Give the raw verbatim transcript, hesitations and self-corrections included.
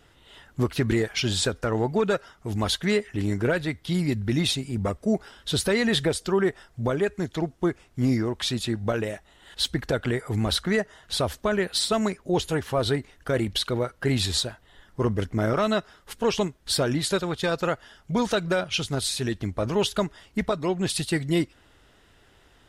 В октябре тысяча девятьсот шестьдесят второго года в Москве, Ленинграде, Киеве, Тбилиси и Баку состоялись гастроли балетной труппы «Нью-Йорк-Сити Бале». Спектакли в Москве совпали с самой острой фазой Карибского кризиса. Роберт Майорано, в прошлом солист этого театра, был тогда шестнадцатилетним подростком, и подробности тех дней